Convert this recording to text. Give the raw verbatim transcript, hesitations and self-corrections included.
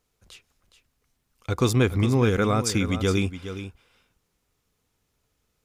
Ako sme v minulej relácii videli,